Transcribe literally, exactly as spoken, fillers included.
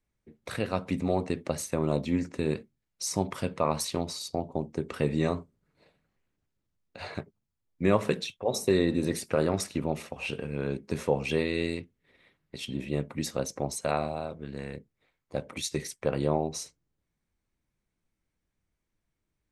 Très rapidement, t'es passé en adulte, euh, sans préparation, sans qu'on te prévient. Mais en fait, je pense que c'est des expériences qui vont forger, euh, te forger, et tu deviens plus responsable, et t'as plus d'expérience.